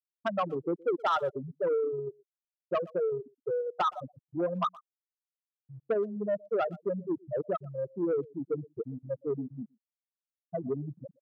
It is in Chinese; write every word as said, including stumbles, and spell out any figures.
看到美国最大的零售销售的大厂沃尔玛，周一呢突然宣布调降呢第二季跟全年的获利率，它原因是什么？